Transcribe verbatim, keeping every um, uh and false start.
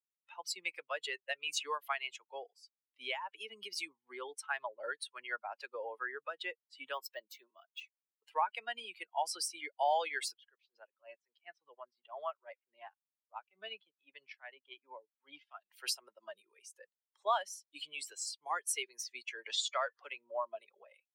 helps you make a budget that meets your financial goals. The app even gives you real-time alerts when you're about to go over your budget so you don't spend too much. With Rocket Money, you can also see your, all your subscriptions at a glance and cancel the ones you don't want right from the app. Rocket Money can even try to get you a refund for some of the money wasted. Plus, you can use the Smart Savings feature to start putting more money away.